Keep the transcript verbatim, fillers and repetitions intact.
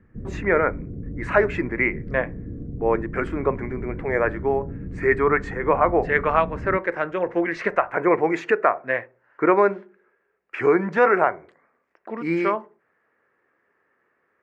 치면은 이 사육신들이 네. 뭐 이제 별순검 등등등을 통해 가지고 세조를 제거하고 제거하고 새롭게 단종을 복위를 시켰다. 단종을 복위시켰다. 네. 그러면 변절을 한 그렇죠. 이